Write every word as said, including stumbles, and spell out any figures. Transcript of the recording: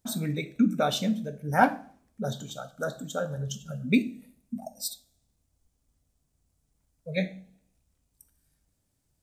So we will take two potassium, so that will have plus two charge. Plus two charge minus two charge will be balanced. Okay.